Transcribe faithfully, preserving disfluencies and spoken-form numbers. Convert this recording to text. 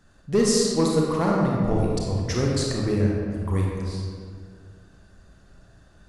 This was the crowning point of Drake's career and greatness.